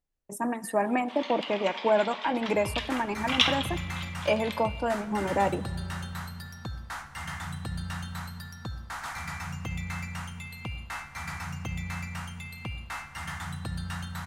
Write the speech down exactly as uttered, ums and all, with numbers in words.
mensualmente porque de acuerdo al ingreso que maneja la empresa es el costo de mis honorarios.